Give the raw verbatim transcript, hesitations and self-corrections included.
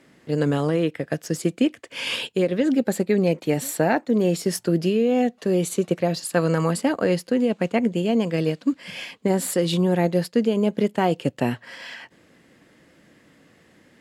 žinome laiką, kad susitikt. Ir visgi pasakiau netiesa, tu neisi studijoje, tu esi tikriausiai savo namuose, o į studiją patek dėja negalėtum, nes žinių radijo studija nepritaikyta